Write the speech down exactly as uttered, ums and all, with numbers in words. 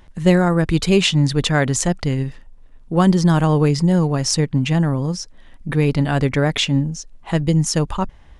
There are reputations which are deceptive. One does not always know why certain generals, great in other directions, have been so popular.